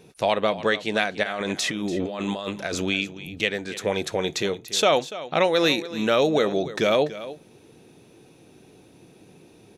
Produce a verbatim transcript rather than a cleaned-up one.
thought about breaking that down into one month as we get into twenty twenty-two. So I don't really know where we'll go.